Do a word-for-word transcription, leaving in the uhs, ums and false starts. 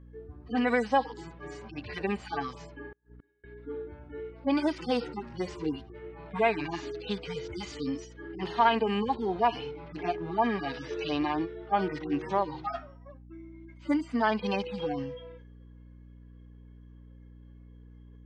when the results speak for themselves. In his casebook this week, Ray must keep his distance and find another way to get one nervous canine under control. Since nineteen eighty-one,